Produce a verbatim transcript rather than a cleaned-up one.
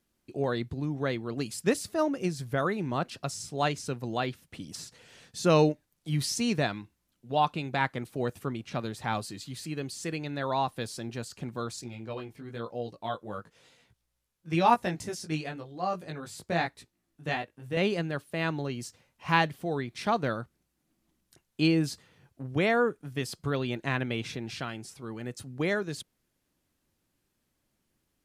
or a Blu-ray release. This film is very much a slice of life piece. So you see them walking back and forth from each other's houses. You see them sitting in their office and just conversing and going through their old artwork. The authenticity and the love and respect that they and their families had for each other is where this brilliant animation shines through, and it's where this